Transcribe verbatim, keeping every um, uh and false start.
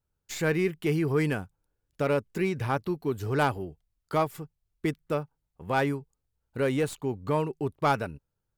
शरीर केही होइन तर त्रिधातुको झोला हो कफ, पित्त, वायु र यसको गौण उत्पादन।